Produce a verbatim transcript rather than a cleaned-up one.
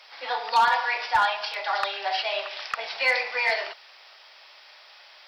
We have a lot of great stallions here at Darley U S A, but it's very rare that we